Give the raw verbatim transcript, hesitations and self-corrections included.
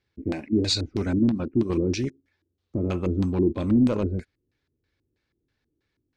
i assessorament metodològic per al desenvolupament de les activitats.